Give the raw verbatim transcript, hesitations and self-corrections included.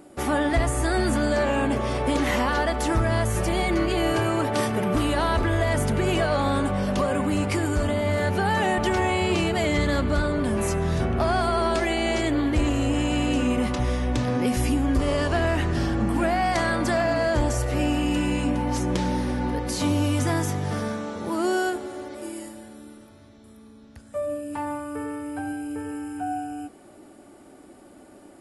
For lessons learned and how to trust in you, that we are blessed beyond what we could ever dream, in abundance or in need. And if you never grant us peace, but Jesus, would you please?